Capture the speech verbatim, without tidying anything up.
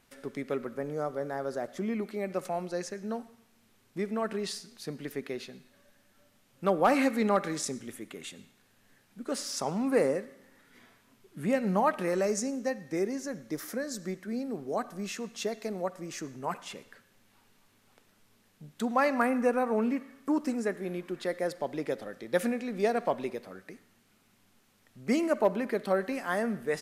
to people, but when, you are, when I was actually looking at the forms, I said, no, we've not reached simplification. Now, why have we not reached simplification? Because somewhere we are not realizing that there is a difference between what we should check and what we should not check. To my mind, there are only two things that we need to check as public authority. Definitely, we are a public authority. Being a public authority, I am vested